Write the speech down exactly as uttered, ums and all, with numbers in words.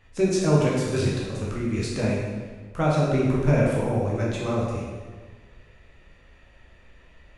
Since Eldric's visit of the previous day, Pratt had been prepared for all eventuality.